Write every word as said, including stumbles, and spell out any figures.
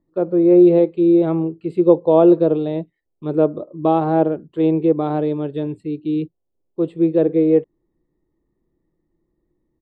का तो यही है कि हम किसी को कॉल कर लें, मतलब बाहर ट्रेन के बाहर इमरजेंसी की कुछ भी करके ये